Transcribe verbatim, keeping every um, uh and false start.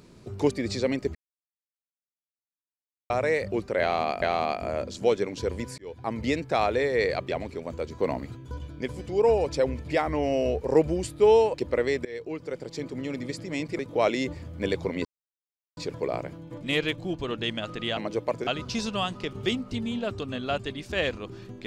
costi decisamente più. Oltre a, a svolgere un servizio ambientale abbiamo anche un vantaggio economico. Nel futuro c'è un piano robusto che prevede oltre trecento milioni di investimenti, dei quali nell'economia circolare. Nel recupero dei materiali la maggior parte ci sono anche ventimila tonnellate di ferro che